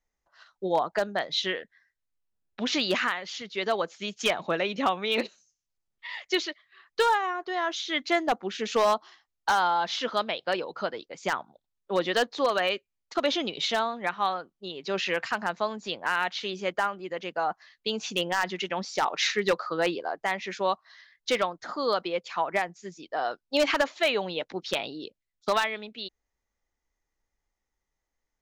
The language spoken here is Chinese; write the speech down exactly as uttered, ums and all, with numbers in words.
我根本是不是遗憾，是觉得我自己捡回了一条命。就是对啊对啊，是真的不是说呃适合每个游客的一个项目。我觉得作为特别是女生，然后你就是看看风景啊，吃一些当地的这个冰淇淋啊，就这种小吃就可以了。但是说这种特别挑战自己的，因为它的费用也不便宜，合完人民币